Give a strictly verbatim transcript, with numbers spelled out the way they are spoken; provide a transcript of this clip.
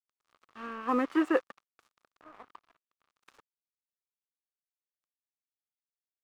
Uh, how much is it?